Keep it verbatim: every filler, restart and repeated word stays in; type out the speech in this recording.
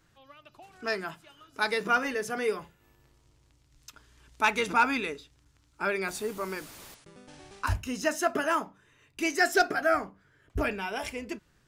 Venga, para que espabiles, amigo. Para que espabiles. A ver, venga, sí, ponme. Ah, que ya se ha parado. Que ya se ha parado. Pues nada, gente.